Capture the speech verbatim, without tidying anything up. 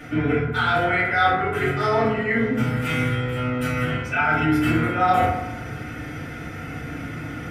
When I wake up looking on you, I used to love.